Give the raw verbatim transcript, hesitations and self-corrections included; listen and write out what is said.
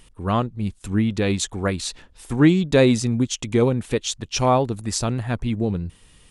Grant me three days' grace, three days in which to go and fetch the child of this unhappy woman.